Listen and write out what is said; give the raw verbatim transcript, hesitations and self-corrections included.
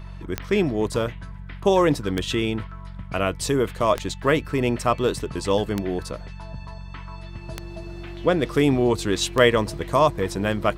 with clean water, pour into the machine and add two of Karcher's great cleaning tablets that dissolve in water. When the clean water is sprayed onto the carpet and then vacuumed